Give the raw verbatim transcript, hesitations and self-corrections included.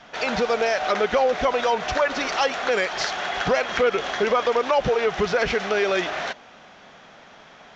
Into the net, and the goal coming on twenty-eight minutes. Brentford, who've had the monopoly of possession nearly,